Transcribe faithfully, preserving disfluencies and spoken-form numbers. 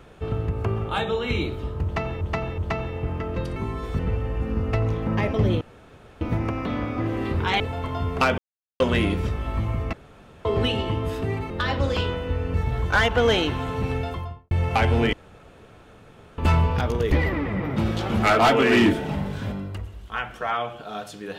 I believe. I believe. I I believe. Believe. I believe. I believe. I believe. I believe. I believe. I'm proud uh, to be the